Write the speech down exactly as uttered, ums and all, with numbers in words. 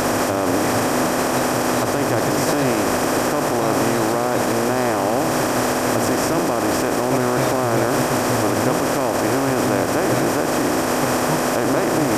Um, I think I can see a couple of you right now. I see somebody sitting on their recliner with a cup of coffee. Who is that? David, is that you? It may be.